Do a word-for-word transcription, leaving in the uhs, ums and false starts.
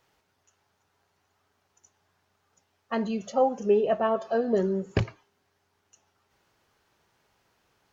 And you've told me about omens.